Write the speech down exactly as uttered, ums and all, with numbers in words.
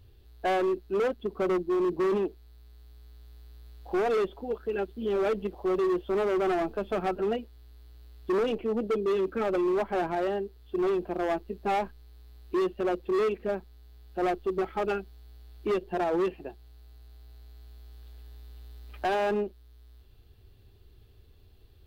loo tukado gooni gooni kuwa la isku khilaafsan yahay waajibkooda iyo sunnadoodana waan ka soo hadalnay sunnooyinkii ugu dambeeyay ka hadalnay waxay ahaayeen sunnooyinka rawaatibta ah iyo salaatu leylka salaatu duhada iyo taraawiixda